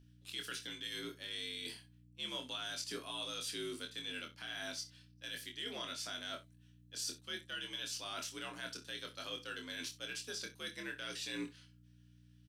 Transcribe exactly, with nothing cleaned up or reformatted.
Kiefer's going to do a email blast to all those who've attended in the past, that if you do want to sign up, it's a quick thirty minute slots. We don't have to take up the whole thirty minutes, but it's just a quick introduction.